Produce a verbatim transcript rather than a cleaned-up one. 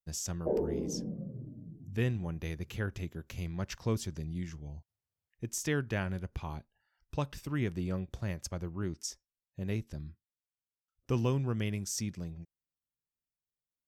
in a summer breeze. Then one day the caretaker came much closer than usual. It stared down at a pot, plucked three of the young plants by the roots, and ate them. The lone remaining seedling